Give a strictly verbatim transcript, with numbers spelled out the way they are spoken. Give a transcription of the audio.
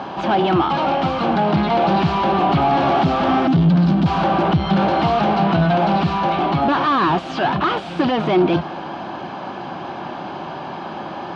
Zweimal. و عصر عصر زندگی